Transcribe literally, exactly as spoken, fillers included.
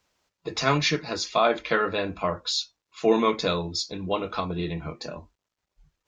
The township has five caravan parks, four motels and one accommodating hotel.